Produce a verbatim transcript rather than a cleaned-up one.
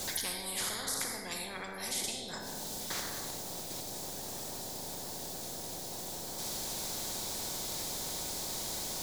يعني خلاص كده ما هي ما ملهاش قيمة.